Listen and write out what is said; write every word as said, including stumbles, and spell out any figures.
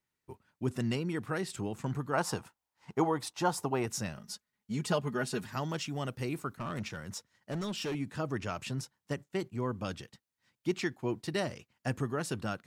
with the Name Your Price tool from Progressive. It works just the way it sounds. You tell Progressive how much you want to pay for car insurance, and they'll show you coverage options that fit your budget. Get your quote today at progressive dot